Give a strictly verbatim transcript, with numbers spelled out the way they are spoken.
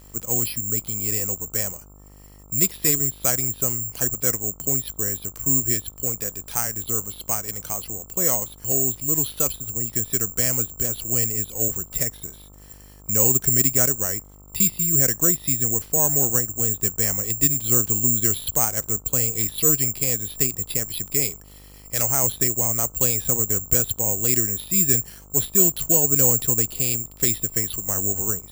with O S U making it in over Bama. Nick Saban citing some hypothetical point spreads to prove his point that the Tide deserve a spot in the college football playoffs holds little substance when you consider Bama's best win is over Texas. No, the committee got it right. T C U had a great season with far more ranked wins than Bama and didn't deserve to lose their spot after playing a surging Kansas State in the championship game. And Ohio State, while not playing some of their best ball later in the season, was still twelve and oh until they came face-to-face with my Wolverines.